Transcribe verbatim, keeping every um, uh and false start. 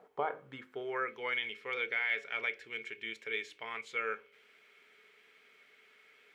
But before going any further, guys, I'd like to introduce today's sponsor.